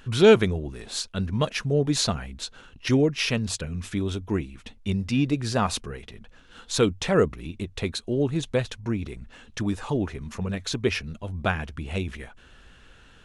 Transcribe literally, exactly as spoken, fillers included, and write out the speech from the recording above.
Observing all this, and much more besides, George Shenstone feels aggrieved, indeed exasperated, so terribly it takes all his best breeding to withhold him from an exhibition of bad behaviour.